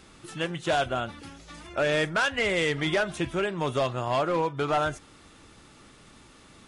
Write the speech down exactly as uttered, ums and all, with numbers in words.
نمی‌کردن. من میگم چطور این مزاحمه ها رو ببرن